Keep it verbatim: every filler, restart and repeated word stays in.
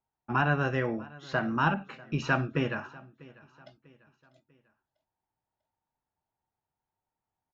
Mare de Déu, Sant Marc i Sant Pere.